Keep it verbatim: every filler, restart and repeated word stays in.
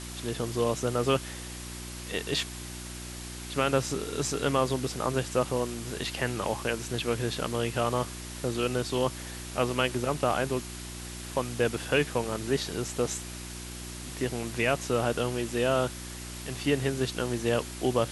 und sowas sind. Also ich ich meine, das ist immer so ein bisschen Ansichtssache und ich kenne auch jetzt nicht wirklich Amerikaner persönlich so. Also mein gesamter Eindruck von der Bevölkerung an sich ist, dass deren Werte halt irgendwie sehr, in vielen Hinsichten irgendwie sehr oberflächlich